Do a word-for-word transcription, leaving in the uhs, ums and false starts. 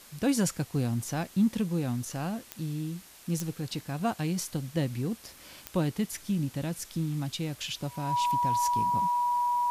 dość zaskakująca, intrygująca i niezwykle ciekawa, a jest to debiut poetycki, literacki Macieja Krzysztofa Świtalskiego.